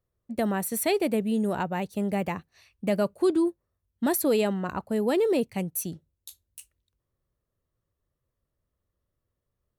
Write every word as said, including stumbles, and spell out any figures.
da masu sai da dabino a bakin gada. Daga kudu maso yamma akwai wani mai kanti.